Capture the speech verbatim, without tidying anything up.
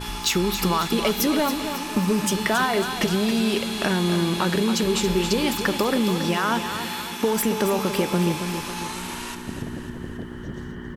чувства. И отсюда вытекают три эм, ограничивающие убеждения, с которыми я после того, как я поняла